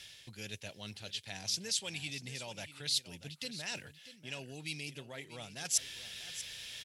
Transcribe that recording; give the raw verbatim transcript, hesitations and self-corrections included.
good at that one-touch pass. And this one, he didn't hit all that crisply, but it didn't matter. You know, Wobbe made the right run. That's